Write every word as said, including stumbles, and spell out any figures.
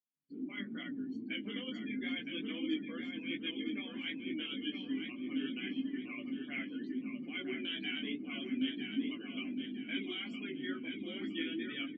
Firecrackers. And for those of you guys that know me personally, then you know I do not just shoot one hundred ninety-three thousand crackers. Why wouldn't I add eight thousand to two hundred thousand? And lastly here, before we get into the